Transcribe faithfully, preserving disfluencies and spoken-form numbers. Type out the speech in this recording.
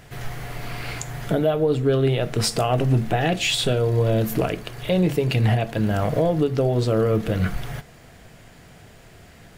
And that was really at the start of the batch, so uh, it's like anything can happen now. All the doors are open.